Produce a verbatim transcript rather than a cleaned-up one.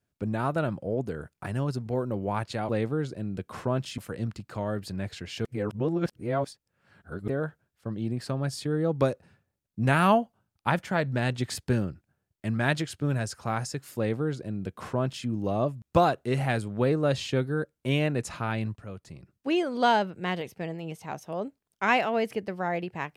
But now that I'm older, I know it's important to watch out flavors and the crunch for empty carbs and extra sugar. There from eating so much cereal. But now I've tried Magic Spoon, and Magic Spoon has classic flavors and the crunch you love, but it has way less sugar and it's high in protein. We love Magic Spoon in the East household. I always get the variety pack.